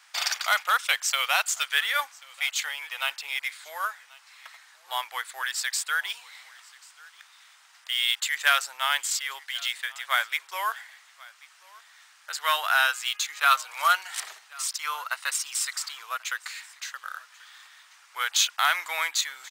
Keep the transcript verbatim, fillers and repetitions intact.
Alright, perfect. So that's the video featuring the nineteen eighty-four Longboy forty-six thirty, the two thousand nine Stihl B G fifty-five leaf blower, as well as the two thousand one Stihl F S E sixty electric trimmer, which I'm going to